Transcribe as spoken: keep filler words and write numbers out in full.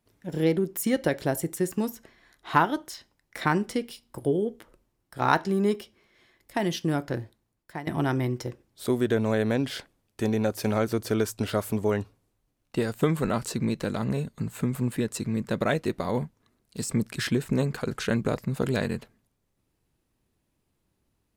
Reduzierter Klassizismus, hart, kantig, grob, geradlinig, keine Schnörkel, keine Ornamente. So wie der neue Mensch, den die Nationalsozialisten schaffen wollen. Der fünfundachtzig Meter lange und fünfundvierzig Meter breite Bau ist mit geschliffenen Kalksteinplatten verkleidet.